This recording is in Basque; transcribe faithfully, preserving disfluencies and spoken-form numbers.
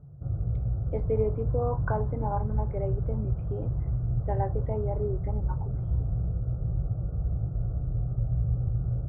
Estereotipook kalte nabarmenak eragiten dizkie salaketa jarri duten emakumeei.